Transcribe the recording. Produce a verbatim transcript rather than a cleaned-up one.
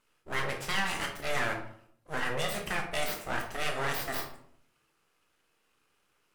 When the camera had three on, or a musical piece for three voices,